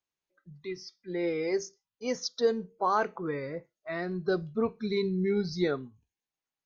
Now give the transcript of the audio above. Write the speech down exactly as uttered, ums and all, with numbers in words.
Displays Eastern Parkway and the Brooklyn Museum.